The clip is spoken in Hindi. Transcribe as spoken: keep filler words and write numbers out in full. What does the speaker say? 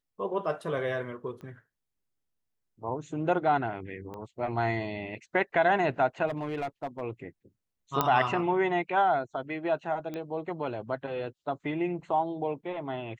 तो बहुत अच्छा लगा यार मेरे को उसमें। बहुत सुंदर गाना है भाई वो, उसका मैं एक्सपेक्ट करा नहीं था अच्छा मूवी लगता बोल के। हाँ सिर्फ हाँ एक्शन हाँ। मूवी नहीं क्या, सभी भी अच्छा आता ले बोल के बोले, बट फीलिंग सॉन्ग बोल के मैं